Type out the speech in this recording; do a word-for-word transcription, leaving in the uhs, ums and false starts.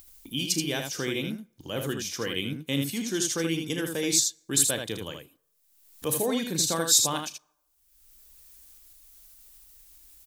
E T F trading, leverage trading, and futures trading interface, respectively. Before you can start spot